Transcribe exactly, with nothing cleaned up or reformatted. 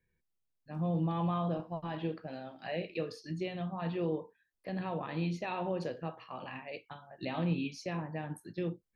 然后猫猫的话，就可能哎有时间的话就跟它玩一下，或者它跑来啊、呃聊你一下，这样子就